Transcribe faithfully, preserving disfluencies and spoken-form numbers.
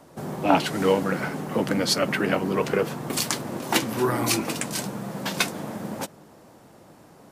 last window over to open this up to where you have a little bit of room.